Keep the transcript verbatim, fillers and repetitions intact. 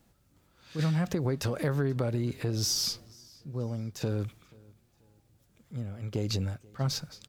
We don't have to wait till everybody is willing to, you know, engage in that process.